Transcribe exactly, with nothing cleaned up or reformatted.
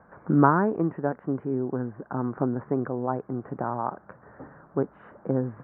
My introduction to you was um, from the single Light into Dark, which is